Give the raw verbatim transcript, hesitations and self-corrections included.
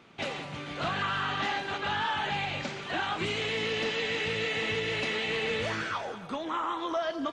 Go on, let